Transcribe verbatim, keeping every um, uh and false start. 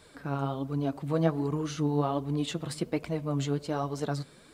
alebo nejakú voňavú rúžu alebo niečo proste pekné v mojom živote, alebo zrazu